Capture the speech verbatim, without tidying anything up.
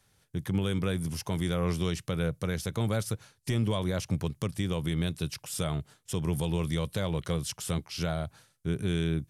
que me lembrei de vos convidar aos dois para, para esta conversa, tendo aliás como ponto de partida, obviamente, a discussão sobre o valor de Otelo, aquela discussão que já,